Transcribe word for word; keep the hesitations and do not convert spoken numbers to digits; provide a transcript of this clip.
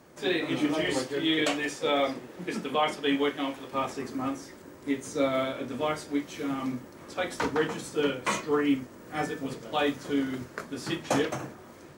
To introduce to you this um, this device I've been working on for the past six months. It's uh, a device which um, takes the register stream as it was played to the SID chip